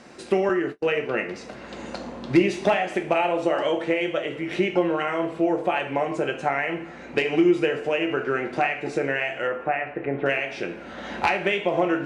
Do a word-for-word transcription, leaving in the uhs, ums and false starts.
store your flavorings. These plastic bottles are okay, but if you keep them around four or five months at a time, they lose their flavor during plastic interaction. I vape one hundred